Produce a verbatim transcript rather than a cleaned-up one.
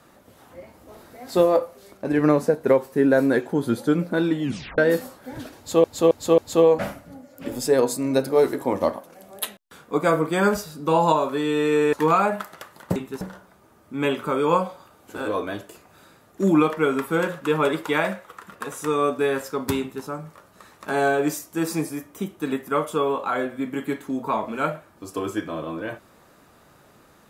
Så jeg driver nå og setter opp til en kosestund, eller lydgreier. Så, så, så, så, vi får se hvordan dette går. Vi kommer snart da. Ok, folkens, da har vi sko her. Melk har vi også. Sjokolademelk. Ola prøvde før, det har ikke jeg. Så det skal bli interessant. Eh, hvis dere synes vi titter litt rart, så er vi bruker to kameraer. Så står vi siden av hverandre.